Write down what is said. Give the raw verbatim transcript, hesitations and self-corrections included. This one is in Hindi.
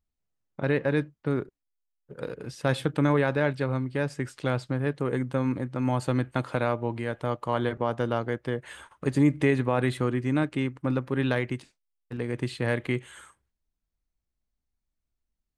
अरे अरे तो अ, शाश्वत, तुम्हें वो याद है यार, जब हम क्या सिक्स क्लास में थे तो एकदम एकदम मौसम इतना ख़राब हो गया था, काले बादल आ गए थे और इतनी तेज़ बारिश हो रही थी ना कि मतलब पूरी लाइट ही चली गई थी शहर की।